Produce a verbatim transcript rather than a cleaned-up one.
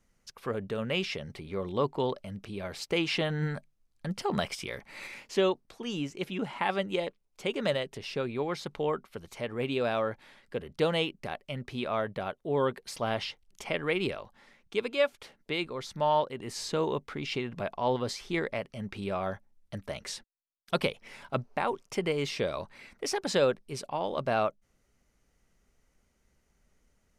for a donation to your local N P R station until next year. So please, if you haven't yet, take a minute to show your support for the TED Radio Hour. Go to donate.npr.org slash TEDRadio. Give a gift, big or small. It is so appreciated by all of us here at N P R, and thanks. Okay, about today's show. This episode is all about